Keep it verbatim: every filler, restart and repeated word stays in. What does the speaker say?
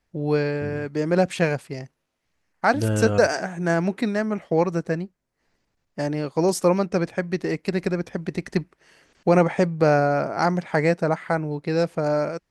مم. وبيعملها بشغف يعني. عارف، تصدق ده احنا ممكن نعمل الحوار ده تاني؟ يعني خلاص، طالما انت بتحب ت- كده كده بتحب تكتب، وانا بحب آه، اعمل حاجات الحن وكده، ف